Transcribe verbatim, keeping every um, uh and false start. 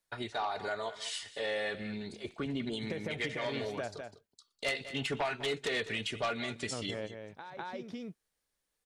chitarra, no? Ehm, e quindi mi, Te sei mi un piaceva chitarrista. molto. E principalmente, principalmente sì. Ok. Ai King